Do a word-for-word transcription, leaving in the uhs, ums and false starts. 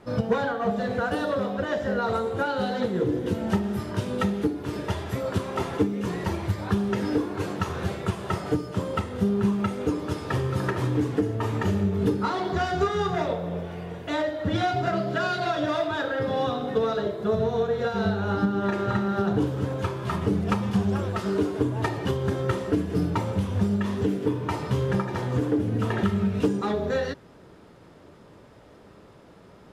Bueno, nos sentaremos los tres en la bancada, niños. Aunque duro el pie forzado, yo me remonto a la historia.